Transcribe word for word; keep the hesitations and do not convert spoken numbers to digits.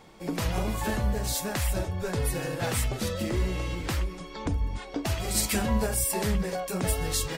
Auch wenn der Schwefel, bitte lass mich gehen. Ich kann das hier mit uns nicht mehr